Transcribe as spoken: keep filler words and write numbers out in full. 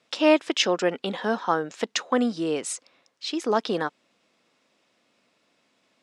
cared for children in her home for twenty years. She's lucky enough